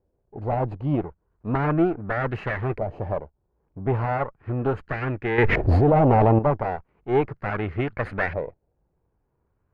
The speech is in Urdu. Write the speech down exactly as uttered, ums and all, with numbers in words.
راجگیر معنی بادشاہوں کا شہر، بہار ہندوستان کے ضلع نالندہ کا ایک تاریخی قصبہ ہے۔